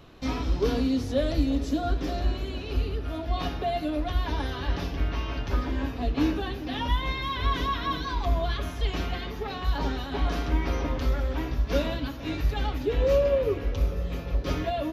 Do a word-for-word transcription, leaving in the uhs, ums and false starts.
Well, you say you took me for one big ride, and even now I sit and cry when I think of you.